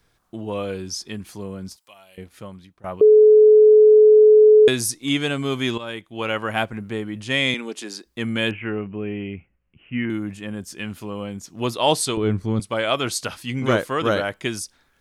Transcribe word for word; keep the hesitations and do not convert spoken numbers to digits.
was influenced by films you probably... Because even a movie like Whatever Happened to Baby Jane, which is immeasurably huge in its influence, was also influenced by other stuff. You can go right, further right. back, because